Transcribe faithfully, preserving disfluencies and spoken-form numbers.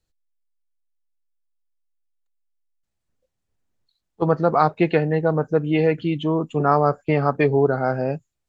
तो मतलब आपके कहने का मतलब ये है कि जो चुनाव आपके यहाँ पे हो रहा है,